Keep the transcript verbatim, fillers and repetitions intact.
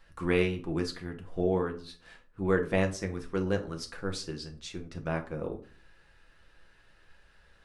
gray, bewhiskered hordes who were advancing with relentless curses and chewing tobacco.